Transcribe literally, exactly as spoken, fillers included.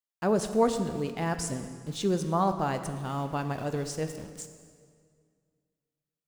I was fortunately absent, and she was mollified somehow by my other assistants.